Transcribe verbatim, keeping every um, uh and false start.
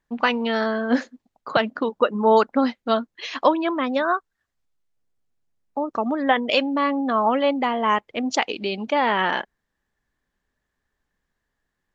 quanh ờ, quanh khu quận một thôi. Vâng. Ô nhưng mà nhá, ôi có một lần em mang nó lên Đà Lạt, em chạy đến cả